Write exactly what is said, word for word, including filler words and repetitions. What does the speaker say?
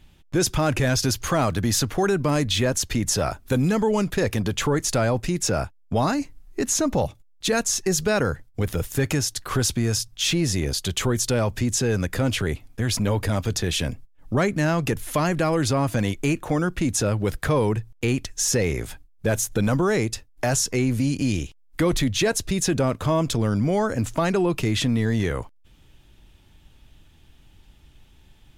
This podcast is proud to be supported by Jets Pizza, the number one pick in Detroit-style pizza. Why? It's simple. Jets is better. With the thickest, crispiest, cheesiest Detroit-style pizza in the country, there's no competition. Right now, get five dollars off any eight-corner pizza with code eight save. That's the number eight, S A V E. Go to jets pizza dot com to learn more and find a location near you.